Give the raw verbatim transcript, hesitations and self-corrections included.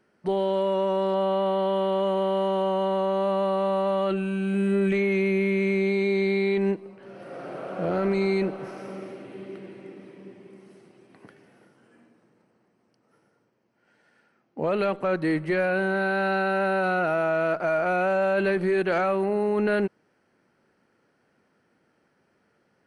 الضالين آمين. ولقد جاء آل فرعون